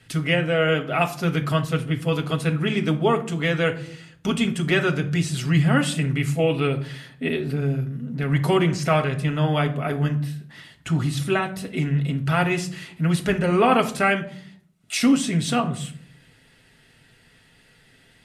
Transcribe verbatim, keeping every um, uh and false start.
together after the concert, before the concert, really the work together, putting together the pieces, rehearsing before the the, the recording started. You know, I, I went to his flat in, in Paris, and we spent a lot of time choosing songs.